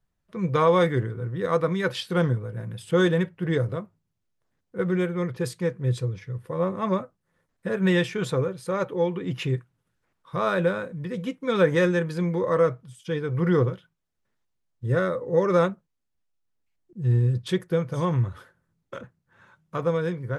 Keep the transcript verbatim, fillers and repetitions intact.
dava görüyorlar. Bir adamı yatıştıramıyorlar yani. Söylenip duruyor adam. Öbürleri de onu teskin etmeye çalışıyor falan ama her ne yaşıyorsalar saat oldu iki. Hala bir de gitmiyorlar. Geldiler bizim bu ara şeyde duruyorlar. Ya oradan e, çıktım, tamam mı? Adama dedim ki